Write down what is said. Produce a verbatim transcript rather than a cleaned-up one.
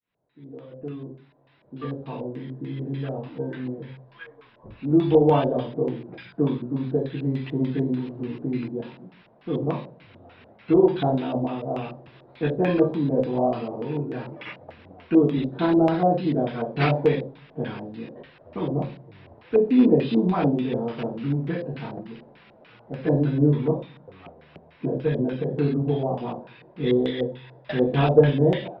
သူလက်ဖောက်ပြီးဒီလိုပုံနေလူဘဝရောက်တော့သူလူသက်ကြီးချင်းချင်းလေးကိုပြီးရဟုတ်နော်တို့ခန္ဓာမှာကစက်တဲ့ခုနဲ့သွားတော့ဟုတ်ရတို့ဒီခန္ဓာကရှိတာကဓာတ်ပဲတရားကြီးဟုတ်နော်တတိနဲ့ရှုမှတ်နေတဲ့ဟာကလူသက်တရားကြီးအတန်မျိုးနော်လက်သက်နဲ့လူဘဝမှာအဲဓာတ်ပဲနဲ့